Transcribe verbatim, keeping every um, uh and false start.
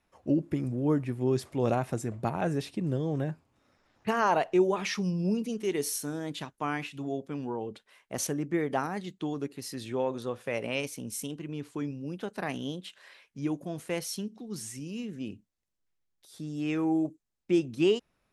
Open World, vou explorar, fazer base? Acho que não, né? Cara, eu acho muito interessante a parte do open world. Essa liberdade toda que esses jogos oferecem sempre me foi muito atraente e eu confesso, inclusive, que eu peguei